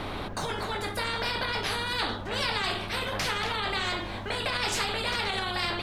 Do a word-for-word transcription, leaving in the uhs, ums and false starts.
คุณควรจะจ้างแม่บ้านเพิ่มนี่อะไรให้ลูกค้ารอนานไม่ได้ใช้ไม่ได้ในโรงแรม